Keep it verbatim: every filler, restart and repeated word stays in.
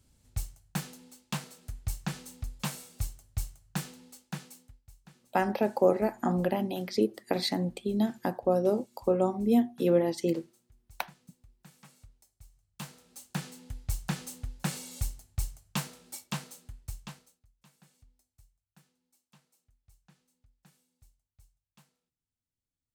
Van recórrer amb gran èxit Argentina, Equador, Colòmbia i Brasil.